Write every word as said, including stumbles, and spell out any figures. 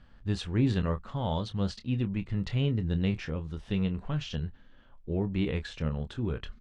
This reason or cause must either be contained in the nature of the thing in question, or be external to it.